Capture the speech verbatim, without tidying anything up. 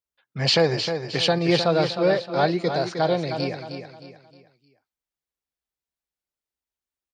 Mesedez, esan iezadazue ahalik eta azkarren egia.